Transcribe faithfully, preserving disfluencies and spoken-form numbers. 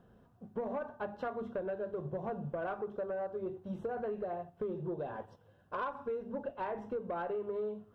बहुत अच्छा कुछ करना चाहते हो, बहुत बड़ा कुछ करना चाहते हो, ये तीसरा तरीका है फेसबुक एड्स। आप फेसबुक एड्स के बारे में